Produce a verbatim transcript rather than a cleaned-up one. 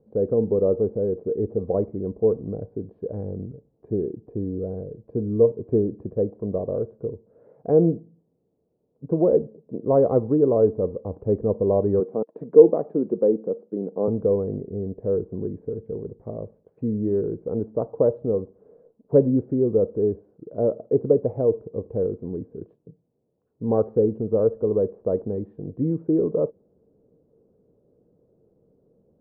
take home. But as I say, it's it's a vitally important message um, to to uh, to look to, to take from that article. And the way, like I've realised, I've I've taken up a lot of your time to go back to a debate that's been ongoing in terrorism research over the past few years, and it's that question of whether you feel that this uh, it's about the health of terrorism research. Mark Sageman's article about stagnation. Do you feel that